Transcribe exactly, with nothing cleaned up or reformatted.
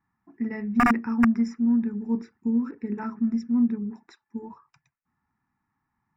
La ville-arrondissement de Wurtzbourg est l'arrondissement de Wurtzbourg.